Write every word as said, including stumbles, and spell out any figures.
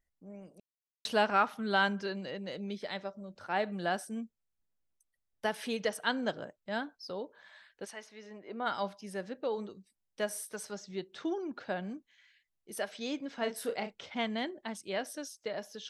hm, Schlaraffenland in, in, in mich einfach nur treiben lassen. Da fehlt das andere, ja, so. Das heißt, wir sind immer auf dieser Wippe und das, das, was wir tun können, ist auf jeden Fall zu erkennen, als erstes, der erste